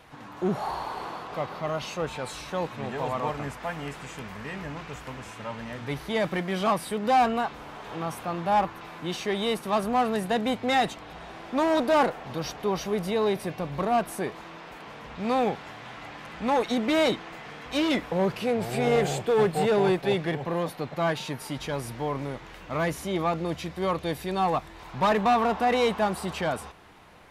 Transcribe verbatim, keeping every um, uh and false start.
Ух, как хорошо сейчас щелкнул поворот. У сборной Испании есть еще две минуты, чтобы сравнять. Де Хеа прибежал сюда на, на стандарт. Еще есть возможность добить мяч. Ну, удар! Да что ж вы делаете-то, братцы? Ну, ну и бей! И Акинфеев что делает? Игорь просто тащит сейчас сборную России в одну четвертую финала. Борьба вратарей там сейчас.